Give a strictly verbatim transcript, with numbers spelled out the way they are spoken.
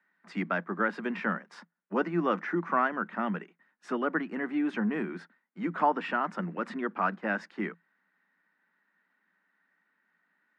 To you by Progressive Insurance. Whether you love true crime or comedy, celebrity interviews or news, you call the shots on what's in your podcast queue.